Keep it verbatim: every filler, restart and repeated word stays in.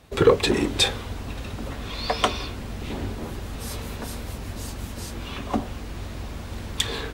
Put up to eight.